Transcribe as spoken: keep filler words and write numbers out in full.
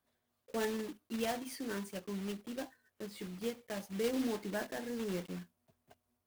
Quan hi ha dissonància cognitiva, el subjecte es veu motivat a reduir-la.